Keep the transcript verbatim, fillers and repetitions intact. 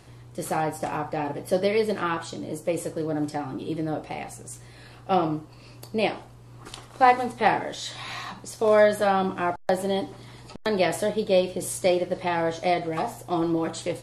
decides to opt out of it. So there is an option, is basically what I'm telling you, even though it passes. Um, now, Plaquemines Parish. As far as um, our president, John Gesser, he gave his State of the Parish address on March fifteenth.